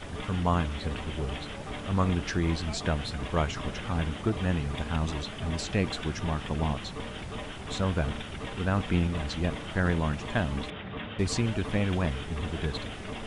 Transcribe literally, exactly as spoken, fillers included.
for miles into the woods, among the trees and stumps and brush which hide a good many of the houses and the stakes which mark the lots, so that, without being as yet very large towns, they seem to fade away into the distance.